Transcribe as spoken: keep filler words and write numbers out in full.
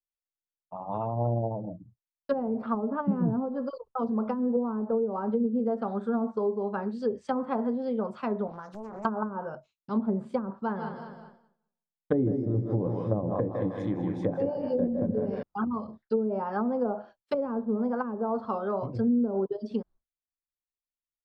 哦，对，炒菜啊，然后就各种还有什么干锅啊都有啊，就你可以在小红书上搜搜，反正就是香菜，它就是一种菜种嘛，就是辣辣的，然后很下饭。贝师傅，那我可以去记录下来，对对再看看。对对对，然后对呀、然后那个费大厨的那个辣椒炒肉，真的我觉得挺